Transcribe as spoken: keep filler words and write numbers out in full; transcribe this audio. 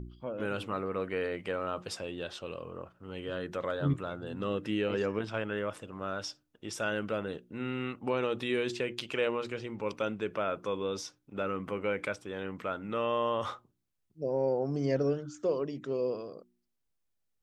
Joder, Menos mal, bro, que, que era una pesadilla solo, bro. Me quedé ahí todo rayado en plan de, no, tío, yo pensaba que no le iba a hacer más. Y estaban en plan de, "Mm, bueno, tío, es que aquí creemos que es importante para todos dar un poco de castellano en plan, no. no, mierda, un histórico.